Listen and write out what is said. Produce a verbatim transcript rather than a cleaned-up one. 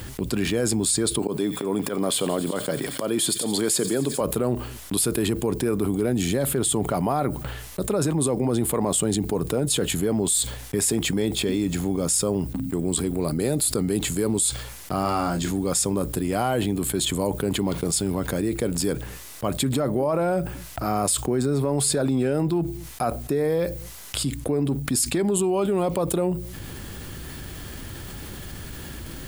no trigésimo sexto Rodeio Crioulo Internacional de Vacaria. Para isso, estamos recebendo o patrão do C T G Porteira do Rio Grande, Jefferson Camargo, para trazermos algumas informações importantes. Já tivemos recentemente aí a divulgação de alguns regulamentos, também tivemos a divulgação da triagem do Festival Cante Uma Canção em Vacaria. Quer dizer, a partir de agora, as coisas vão se alinhando até que quando pisquemos o olho, não é, patrão?